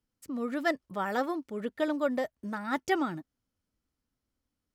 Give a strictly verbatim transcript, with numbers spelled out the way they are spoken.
മുഴുവൻ വളവും പുഴുക്കളും കൊണ്ട് നാറ്റമാണ്.